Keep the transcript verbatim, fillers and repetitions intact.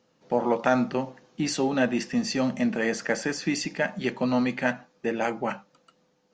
Por lo tanto, hizo una distinción entre escasez física y económica del agua.